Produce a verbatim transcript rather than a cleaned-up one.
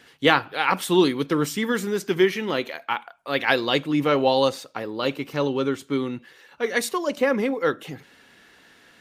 Yeah, absolutely. With the receivers in this division, like I like I like Levi Wallace. I like Ahkello Witherspoon. I, I still like Cam Hayward or Cam,